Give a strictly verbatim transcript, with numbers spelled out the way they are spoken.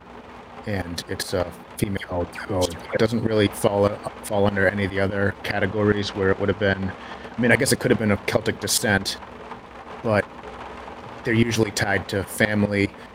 and it's a female code. It doesn't really fall fall under any of the other categories where it would have been. I mean, I guess it could have been of Celtic descent, but they're usually tied to family